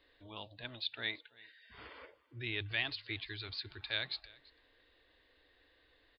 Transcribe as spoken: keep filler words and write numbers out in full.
We'll demonstrate the advanced features of SuperText.